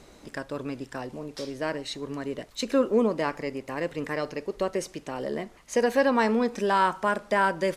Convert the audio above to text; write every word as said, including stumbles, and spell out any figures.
indicatori medicali, monitorizare și urmărire. Ciclul unu de acreditare, prin care au trecut toate spitalele, se referă mai mult la partea de